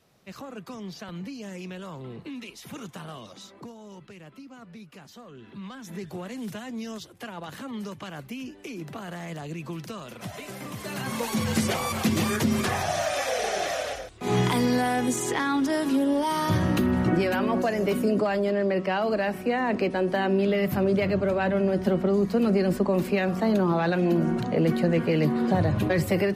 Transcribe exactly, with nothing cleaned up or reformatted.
Mejor con sandía y melón. Disfrútalos. Cooperativa Vicasol. Más de cuarenta años trabajando para ti y para el agricultor. Llevamos cuarenta y cinco años en el mercado gracias a que tantas miles de familias que probaron nuestros productos nos dieron su confianza y nos avalan el hecho de que les gustara. El secreto